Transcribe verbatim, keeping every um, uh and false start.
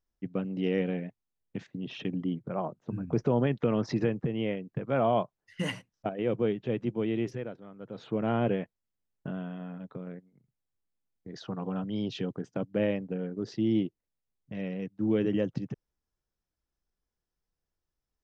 di bandiere e finisce lì, però insomma in Mm. questo momento non si sente niente, però sai, io poi, cioè tipo ieri sera sono andato a suonare, eh, co- che suono con amici o questa band, eh, così, e due degli altri